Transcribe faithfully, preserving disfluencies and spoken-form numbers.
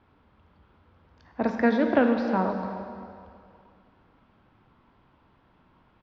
расскажи про русалок